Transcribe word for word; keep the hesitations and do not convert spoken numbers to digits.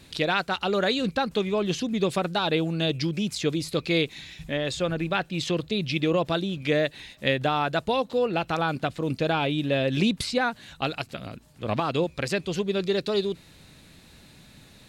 Chiarata. Allora io intanto vi voglio subito far dare un giudizio, visto che eh, sono arrivati i sorteggi di Europa League eh, da, da poco. L'Atalanta affronterà il Lipsia. Allora vado, presento subito il direttore di tutto.